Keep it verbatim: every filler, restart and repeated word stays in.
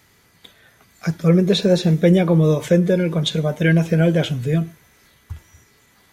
Actualmente se desempeña como docente en el Conservatorio Nacional de Asunción.